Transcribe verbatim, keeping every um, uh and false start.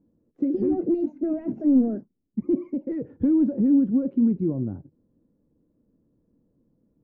Teamwork makes the wrestling work. who was who was working with you on that?